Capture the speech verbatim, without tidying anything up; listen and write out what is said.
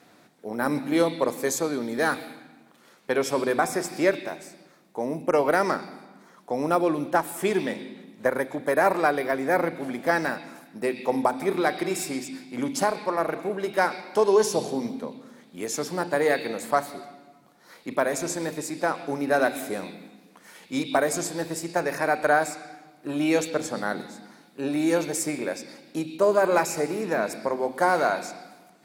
un amplio proceso de unidad, pero sobre bases ciertas, con un programa, con una voluntad firme de recuperar la legalidad republicana, de combatir la crisis y luchar por la República, todo eso junto. Y eso es una tarea que no es fácil. Y para eso se necesita unidad de acción. Y para eso se necesita dejar atrás líos personales, líos de siglas y todas las heridas provocadas